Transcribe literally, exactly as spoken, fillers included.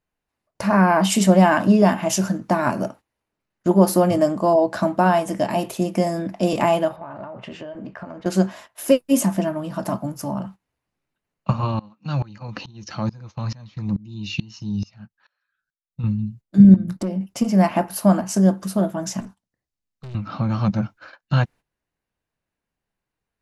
它需求量依然还是很大的。如果说你能够 combine 这个 I T 跟 A I 的话，那我觉得你可能就是非常非常容易好找工作了。哦，那我以后可以朝这个方向去努力学习一下。嗯嗯，对，听起来还不错呢，是个不错的方向。嗯，好的好的，那